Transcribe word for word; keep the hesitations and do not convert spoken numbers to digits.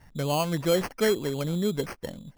Balaam rejoiced greatly when he knew this thing.